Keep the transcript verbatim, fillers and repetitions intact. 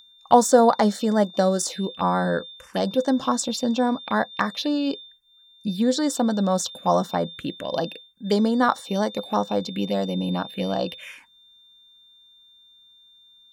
Also, I feel like those who are plagued with imposter syndrome are actually usually some of the most qualified people. Like, they may not feel like they're qualified to be there. They may not feel like